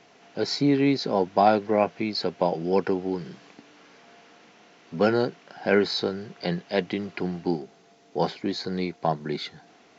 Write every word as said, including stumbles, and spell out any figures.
a series of biographies about Walter Woon, Bernard Harrison and Edwin Thumboo was recently published